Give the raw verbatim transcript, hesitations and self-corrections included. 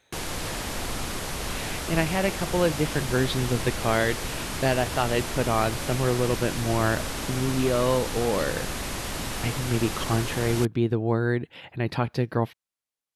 And I had a couple of different versions of the card that I thought I'd put on. Some were a little bit more real, or I think maybe contrary would be the word. And I talked to a girlfriend